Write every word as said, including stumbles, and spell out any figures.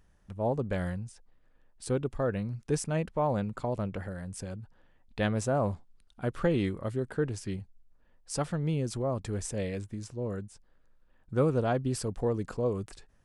of all the barons. So departing, this knight Balin called unto her, and said, Damosel, I pray you, of your courtesy, suffer me as well to essay as these lords, though that I be so poorly clothed.